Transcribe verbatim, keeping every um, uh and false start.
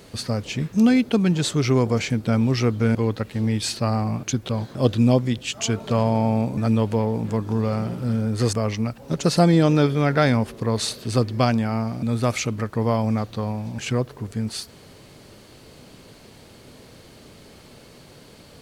postaci. No i to będzie służyło właśnie temu, żeby było takie miejsca, czy to odnowić, czy to na nowo w ogóle za ważne. No czasami one wymagają wprost zadbania, no zawsze brakowało na to środków, więc